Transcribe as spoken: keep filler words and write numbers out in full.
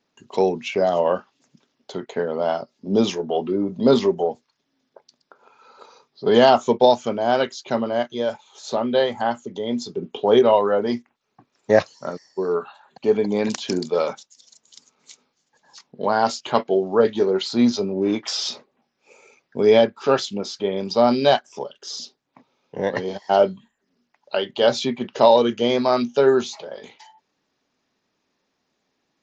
a cold shower. Took care of that. Miserable, dude. Miserable. So, yeah, Football Fanatics coming at you Sunday. Half the games have been played already. Yeah. As we're getting into the last couple regular season weeks. We had Christmas games on Netflix. Yeah. We had, I guess you could call it a game on Thursday.